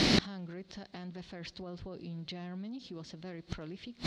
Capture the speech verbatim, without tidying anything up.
Hungary and the First World War in Germany. He was a very prolific